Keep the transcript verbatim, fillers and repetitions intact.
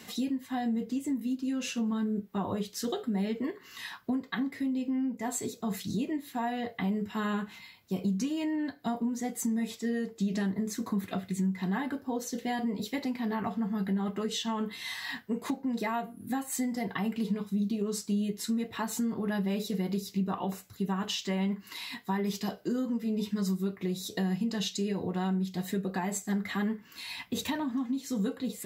Auf jeden Fall mit diesem Video schon mal bei euch zurückmelden und ankündigen, dass ich auf jeden Fall ein paar ja, Ideen äh, umsetzen möchte, die dann in Zukunft auf diesem Kanal gepostet werden. Ich werde den Kanal auch nochmal genau durchschauen und gucken, ja, was sind denn eigentlich noch Videos, die zu mir passen oder welche werde ich lieber auf privat stellen, weil ich da irgendwie nicht mehr so wirklich äh, hinterstehe oder mich dafür begeistern kann. Ich kann auch noch nicht so wirklich